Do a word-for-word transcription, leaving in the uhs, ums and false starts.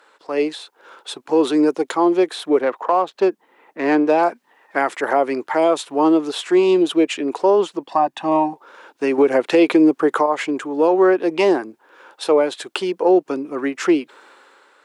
place, supposing that the convicts would have crossed it, and that, after having passed one of the streams which enclosed the plateau, they would have taken the precaution to lower it again, so as to keep open a retreat.